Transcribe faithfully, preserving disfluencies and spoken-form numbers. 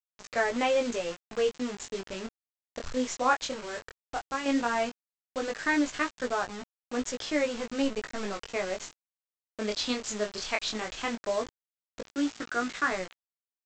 guard night and day, waking and sleeping. The police watch and work, but by and by, when the crime is half forgotten, when security has made the criminal careless, when the chances of detection are tenfold, the police have grown tired.